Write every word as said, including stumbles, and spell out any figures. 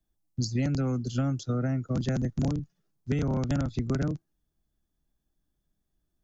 Zwiędł drżącą ręką dziadek mój, wyjął ołowianą figurę